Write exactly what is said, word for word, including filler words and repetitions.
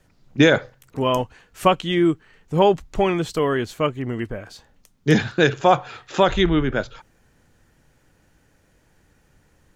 Yeah. Well, fuck you. The whole point of the story is fuck you, MoviePass. Yeah, fuck, fuck you, MoviePass.